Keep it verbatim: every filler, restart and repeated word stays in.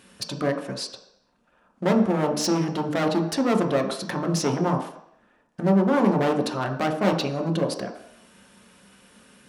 to breakfast. One Bruntsea had invited two other dogs to come and see him off, and they were whiling away the time by fighting on the doorstep.